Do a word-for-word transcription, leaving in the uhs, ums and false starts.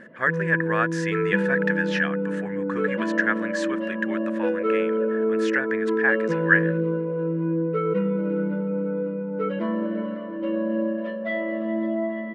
Hardly had Rod seen the effect of his shot before Mukoki was traveling swiftly toward the fallen game, unstrapping his pack as he ran.